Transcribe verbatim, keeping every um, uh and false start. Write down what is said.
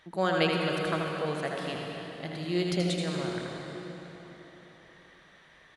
Go and make him as comfortable as I can. And do you attend to your mother?